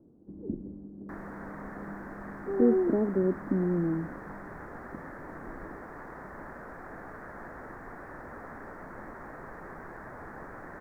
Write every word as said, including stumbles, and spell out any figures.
Все правда очень мило.